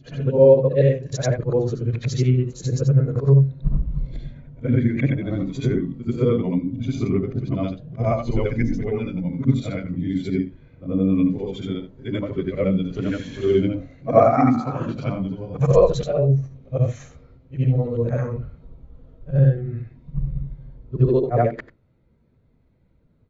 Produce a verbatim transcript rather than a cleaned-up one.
Typical, typical sort of conceded since I'm in the club. And if you connect the elements too, the third one is just sort of a bit nice. Perhaps all the things going on at the moment, couldn't say them usually, and then unfortunately, it might be defended to jump through in it. But I think it's time to time as well. I've got to tell of being one go down. Um, we look like